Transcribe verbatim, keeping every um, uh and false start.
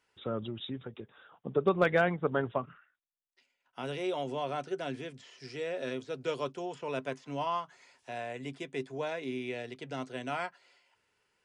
descendu aussi. Fait que, on était toute la gang, c'était bien le fun. André, on va rentrer dans le vif du sujet. Euh, vous êtes de retour sur la patinoire, euh, l'équipe et toi et euh, l'équipe d'entraîneurs.